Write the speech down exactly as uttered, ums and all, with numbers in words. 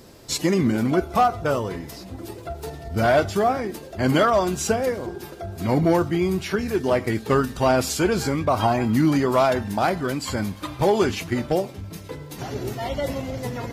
Skinny men with pot bellies. That's right, and they're on sale. No more being treated like a third-class citizen behind newly arrived migrants and Polish people.